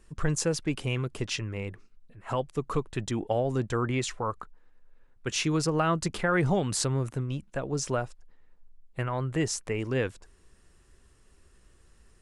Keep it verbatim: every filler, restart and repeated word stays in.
The princess became a kitchen maid and helped the cook to do all the dirtiest work, but she was allowed to carry home some of the meat that was left, and on this they lived.